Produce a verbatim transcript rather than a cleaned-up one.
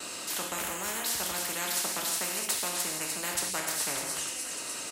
Tropes romanes que retirar-se perseguits pels indignats vacceus.